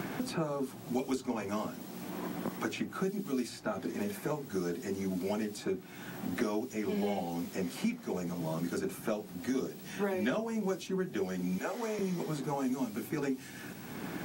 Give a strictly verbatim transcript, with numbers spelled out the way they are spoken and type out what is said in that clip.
of what was going on, but you couldn't really stop it, and it felt good, and you wanted to go along mm-hmm. and keep going along because it felt good. Right. Knowing what you were doing, knowing what was going on, but feeling